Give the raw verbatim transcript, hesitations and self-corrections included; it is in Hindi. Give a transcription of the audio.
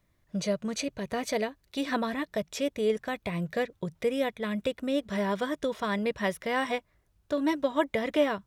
जब मुझे पता चला कि हमारा कच्चे तेल का टैंकर उत्तरी अटलांटिक में एक भयावह तूफान में फंस गया है तो मैं बहुत डर गया।